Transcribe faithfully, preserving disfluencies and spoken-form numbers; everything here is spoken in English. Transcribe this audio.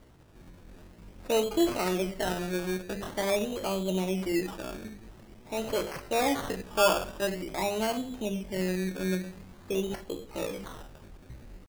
Focus on exam Society Organization has expressed support for the online campaign on the Facebook page.